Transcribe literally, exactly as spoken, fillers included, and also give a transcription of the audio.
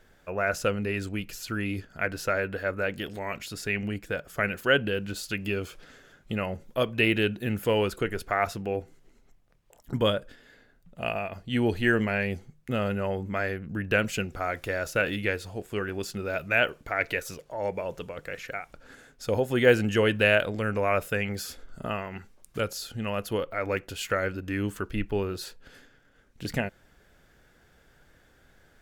The last seven days, week three, I decided to have that get launched the same week that Find It Fred did, just to give, you know, updated info as quick as possible. But uh, you will hear my, uh, you know, my redemption podcast that you guys hopefully already listened to that. That podcast is all about the buck I shot. So hopefully you guys enjoyed that and learned a lot of things. Um, that's, you know, that's what I like to strive to do for people, is just kind of